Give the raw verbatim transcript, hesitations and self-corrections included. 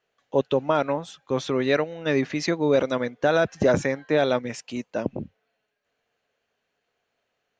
otomanos construyeron un edificio gubernamental adyacente a la mezquita.